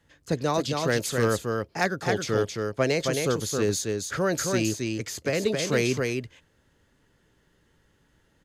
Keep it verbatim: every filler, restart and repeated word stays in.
technology, technology transfer, transfer agriculture, agriculture, financial, financial services, services currency, currency, expanding, expanding trade, trade